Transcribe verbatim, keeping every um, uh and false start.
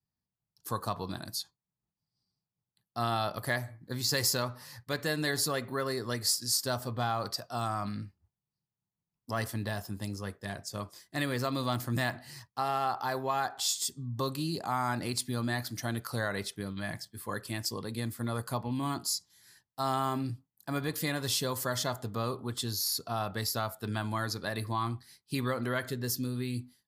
for a couple of minutes. Uh, okay, if you say so. But then there's like really like stuff about um, life and death and things like that. So anyways, I'll move on from that. Uh, I watched Boogie on H B O Max. I'm trying to clear out H B O Max before I cancel it again for another couple months. Um, I'm a big fan of the show Fresh Off the Boat, which is uh, based off the memoirs of Eddie Huang. He wrote and directed this movie.